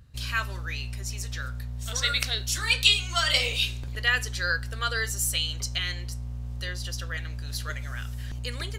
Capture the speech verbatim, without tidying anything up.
cavalry, because he's a jerk. I'll say because... Drinking money! The dad's a jerk, the mother is a saint, and there's just a random goose running around. In Lincoln